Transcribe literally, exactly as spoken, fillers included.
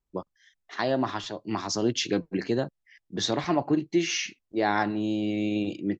حاجه ما حش... ما حصلتش قبل كده. بصراحه ما كنتش يعني